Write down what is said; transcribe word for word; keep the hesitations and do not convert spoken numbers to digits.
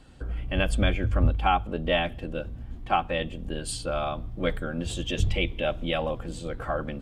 And that's measured from the top of the deck to the top edge of this uh, wicker, and this is just taped up yellow because this is a carbon